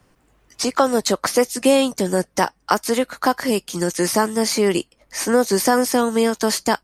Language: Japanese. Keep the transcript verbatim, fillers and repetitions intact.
事故の直接原因となった圧力隔壁のずさんな修理、そのずさんさを見落とした